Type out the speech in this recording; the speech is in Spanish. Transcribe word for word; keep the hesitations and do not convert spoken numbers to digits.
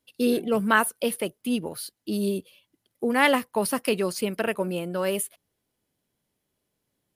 y los más efectivos. Y una de las cosas que yo siempre recomiendo es